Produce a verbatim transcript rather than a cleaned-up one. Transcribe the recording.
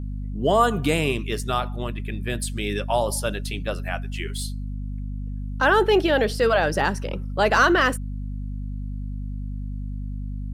One game is not going to convince me that all of a sudden a team doesn't have the juice. I don't think you understood what I was asking. Like, I'm asking